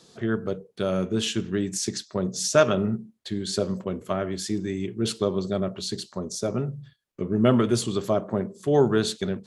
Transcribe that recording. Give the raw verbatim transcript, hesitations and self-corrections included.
here, but uh, this should read six point seven to seven point five. You see the risk level has gone up to six point seven. But remember, this was a five point four risk, and it